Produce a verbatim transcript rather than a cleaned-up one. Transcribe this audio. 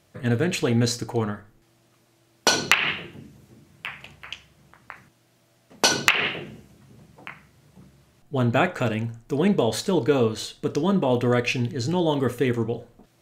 and eventually missed the corner. When back cutting, the wing ball still goes, but the one ball direction is no longer favorable.